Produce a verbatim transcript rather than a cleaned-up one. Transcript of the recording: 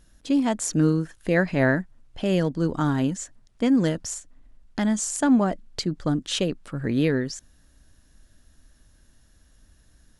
She had smooth, fair hair, pale blue eyes, thin lips, and a somewhat too plump shape for her years.